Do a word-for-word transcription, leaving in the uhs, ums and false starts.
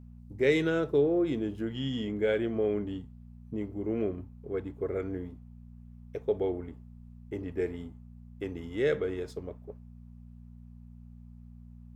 Gaynako o ina jogii ngaari mawndi ni guru mum waɗi ko rannuwi e ko ɓawli e ndi dari e ndi yeeɓa yeeso makko.